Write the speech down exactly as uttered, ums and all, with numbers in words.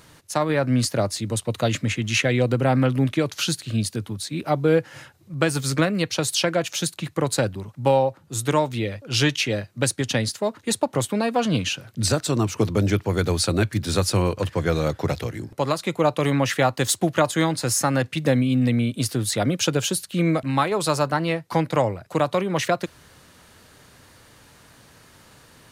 całej administracji, bo spotkaliśmy się dzisiaj i odebrałem meldunki od wszystkich instytucji, aby bezwzględnie przestrzegać wszystkich procedur, bo zdrowie, życie, bezpieczeństwo jest po prostu najważniejsze. Za co na przykład będzie odpowiadał Sanepid, za co odpowiada kuratorium? Podlaskie Kuratorium Oświaty współpracujące z Sanepidem i innymi instytucjami przede wszystkim mają za zadanie kontrolę. Kuratorium Oświaty